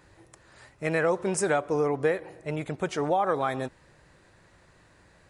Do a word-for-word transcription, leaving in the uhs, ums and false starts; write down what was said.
And it opens it up a little bit, and you can put your water line in.